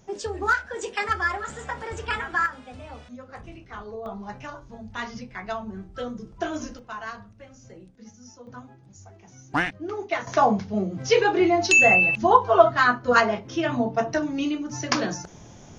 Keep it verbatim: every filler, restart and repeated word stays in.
Senti um bloco de carnaval, uma sexta-feira de carnaval, entendeu? E eu com aquele calor, amor, aquela vontade de cagar aumentando, trânsito parado, pensei, preciso soltar um pum, só que assim, nunca é só um pum. Tive a brilhante ideia, vou colocar a toalha aqui, amor, pra ter um mínimo de segurança.